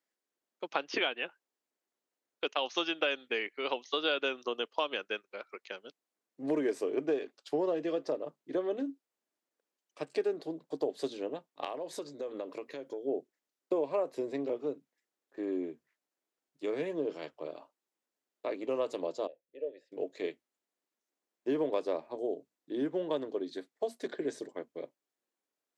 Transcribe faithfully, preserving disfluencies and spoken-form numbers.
그거 반칙 아니야? 그거 다 없어진다 했는데 그거 없어져야 되는 돈에 포함이 안 되는 거야? 그렇게 하면? 모르겠어. 근데 좋은 아이디어 같지 않아? 이러면은 갖게 된 돈 그것도 없어지잖아? 안 없어진다면 난 그렇게 할 거고 또 하나 든 생각은 그 여행을 갈 거야. 딱 일어나자마자 일억 있으면 오케이 일본 가자 하고 일본 가는 걸 이제 퍼스트 클래스로 갈 거야.